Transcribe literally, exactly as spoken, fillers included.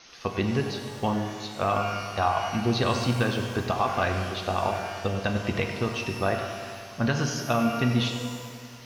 verbindet und äh, ja, wo sie auch sieht, welcher Bedarf eigentlich da auch äh, damit gedeckt wird, ein Stück weit. Und das ist, ähm, finde ich,